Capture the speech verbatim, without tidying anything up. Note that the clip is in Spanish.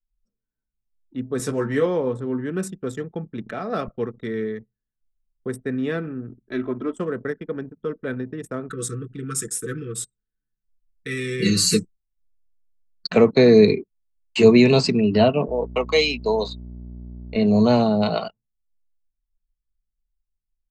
Y pues se volvió se volvió una situación complicada porque, pues, tenían el control sobre prácticamente todo el planeta y estaban causando climas extremos. Eh Ese creo que yo vi una similar, o creo que hay dos en una